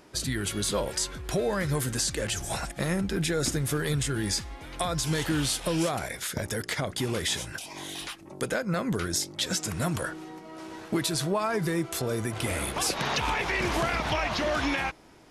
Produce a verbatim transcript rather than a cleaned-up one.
last year's results, poring over the schedule, and adjusting for injuries, odds makers arrive at their calculation. But that number is just a number, which is why they play the games. A diving grab by Jordan.